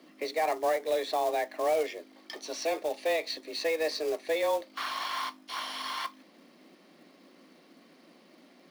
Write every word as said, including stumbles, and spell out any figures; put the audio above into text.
he's got to break loose all that corrosion. It's a simple fix. If you see this in the field,